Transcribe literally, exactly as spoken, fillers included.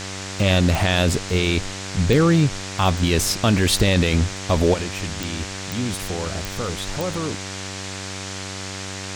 and has a very obvious understanding of what it should be used for at first. However,